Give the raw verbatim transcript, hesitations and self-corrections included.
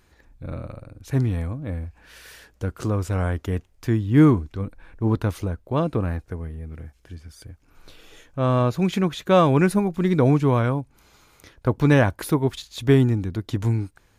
어, 셈이에요. 예. The Closer I Get to You, 또, 로버타 플렉과 도나 해서웨이의 노래 들으셨어요. 어, 송신옥 씨가 오늘 선곡 분위기 너무 좋아요. 덕분에 약속 없이 집에 있는데도 기분